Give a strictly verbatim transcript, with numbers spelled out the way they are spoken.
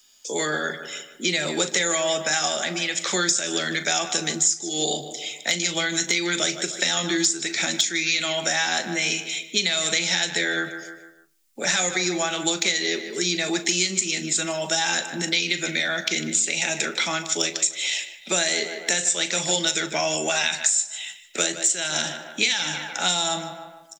or, you know, what they're all about. I mean, of course, I learned about them in school, and you learn that they were like the founders of the country and all that. And they, you know, they had their, however you want to look at it, you know, with the Indians and all that, and the Native Americans, they had their conflict, but that's like a whole nother ball of wax. But, uh, yeah, um,